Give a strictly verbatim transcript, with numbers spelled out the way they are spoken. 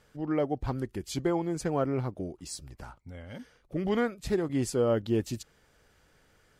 공부를 하고 밤늦게 집에 오는 생활을 하고 있습니다. 네. 공부는 체력이 있어야 하기에 지